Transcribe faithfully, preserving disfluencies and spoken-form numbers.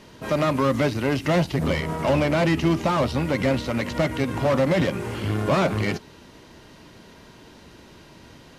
The number of visitors drastically, only ninety-two thousand against an expected quarter million. But it's